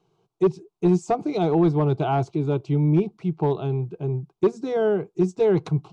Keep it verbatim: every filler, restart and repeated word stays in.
it's it's something I always wanted to ask, is that you meet people, and and is there is there a complete